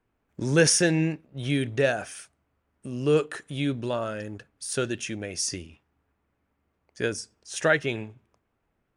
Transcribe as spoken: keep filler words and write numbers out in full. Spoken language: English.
Listen, you deaf. Look, you blind, so that you may see. It's striking